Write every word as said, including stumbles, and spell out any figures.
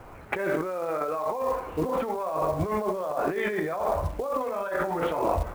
كذب لاخر وقتها من مضى ليلية وطلنا عليكم إن شاء الله.